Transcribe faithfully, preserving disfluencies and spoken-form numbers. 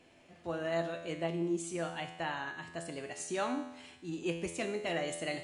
poder eh, dar inicio a esta, a esta celebración y especialmente agradecer a los